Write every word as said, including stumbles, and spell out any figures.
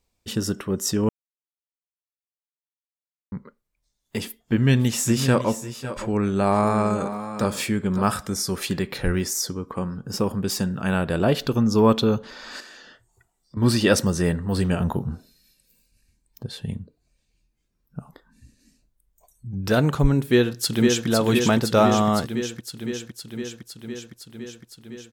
Situation. Ich bin mir nicht sicher, mir nicht ob, sicher, ob Polar, Polar dafür gemacht ist, so viele Carries zu bekommen. Ist auch ein bisschen einer der leichteren Sorte. Muss ich erstmal sehen, muss ich mir angucken. Deswegen. Ja. Dann kommen wir zu dem wir Spieler, wo ich meinte, da zu dem Spiel, zu dem Spiel, zu dem Spiel, zu dem Spiel, zu dem Spiel, zu dem Spiel, zu dem Spiel.